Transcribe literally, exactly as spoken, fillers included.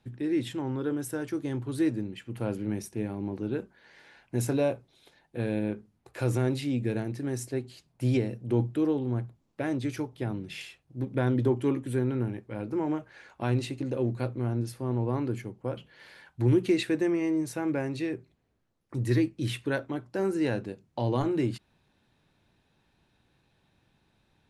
Türkleri için onlara mesela çok empoze edilmiş bu tarz bir mesleği almaları. Mesela e, kazancı iyi garanti meslek diye doktor olmak bence çok yanlış. Bu, ben bir doktorluk üzerinden örnek verdim ama aynı şekilde avukat, mühendis falan olan da çok var. Bunu keşfedemeyen insan bence direkt iş bırakmaktan ziyade alan değiş.